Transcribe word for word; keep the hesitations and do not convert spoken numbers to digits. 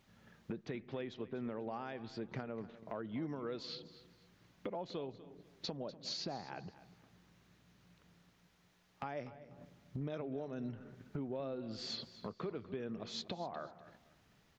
that take place within their lives that kind of are humorous, but also somewhat sad. I met a woman who was, or could have been, a star